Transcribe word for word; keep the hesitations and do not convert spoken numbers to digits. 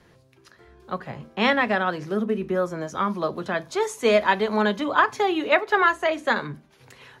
Okay, and I got all these little bitty bills in this envelope, which I just said I didn't want to do. I tell you, every time I say something,